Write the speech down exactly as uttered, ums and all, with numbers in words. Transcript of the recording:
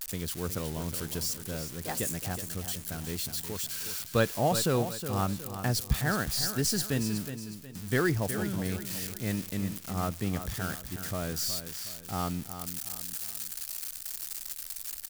I think it's worth it alone for just uh, the, yes. getting the Catholic Coaching Foundation's course. But also, um, as parents, this has been very helpful for me in, in uh, being a parent, because um,